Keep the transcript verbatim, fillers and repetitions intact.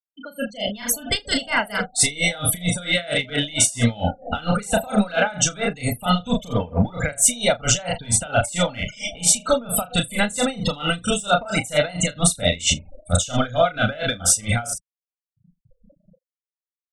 Cotogenea sul tetto di casa. Sì, ho finito ieri, bellissimo. Hanno questa formula raggio verde che fanno tutto loro, burocrazia, progetto, installazione. E siccome ho fatto il finanziamento mi hanno incluso la polizza eventi atmosferici. Facciamo le corna, bebe, ma se mi casca...